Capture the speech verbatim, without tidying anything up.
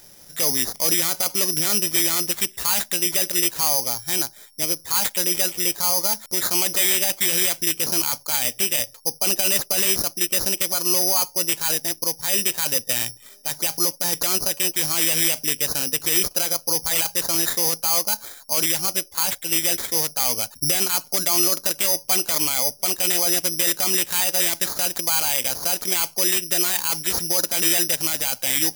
चौबीस। और यहाँ पे आप लोग ध्यान दीजिए, यहाँ देखिए फास्ट रिजल्ट लिखा होगा, है ना, यहाँ पे फास्ट रिजल्ट लिखा होगा तो समझ जाइएगा कि यही एप्लीकेशन आपका है। ठीक है, ओपन करने से पहले इस एप्लीकेशन के एक बार लोगो आपको दिखा देते हैं, प्रोफाइल दिखा देते हैं, ताकि आप लोग पहचान सकें कि हाँ यही एप्लीकेशन है। देखिए इस तरह का प्रोफाइल आपके सामने शो होता होगा और यहाँ पे फास्ट रिजल्ट शो होता होगा। देन आपको डाउनलोड करके ओपन करना है। ओपन करने के बाद यहाँ पे वेलकम लिखा आएगा, यहाँ पे सर्च बार आएगा, सर्च में आपको लिख देना है आप जिस बोर्ड का रिजल्ट देखना चाहते हैं।